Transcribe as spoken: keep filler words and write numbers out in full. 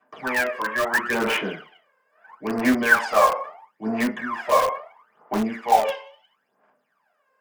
plan for your redemption. When you mess up, when you goof up, when you fall